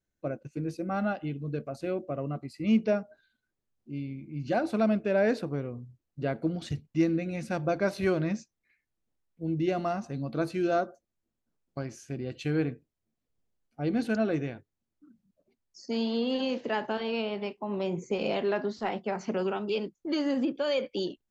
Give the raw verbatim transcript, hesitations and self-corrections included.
para este fin de semana, irnos de paseo para una piscinita y, y ya solamente era eso, pero ya como se extienden esas vacaciones, un día más en otra ciudad, pues sería chévere. Ahí me suena la idea. Sí, trata de, de convencerla, tú sabes que va a ser otro ambiente. Necesito de ti.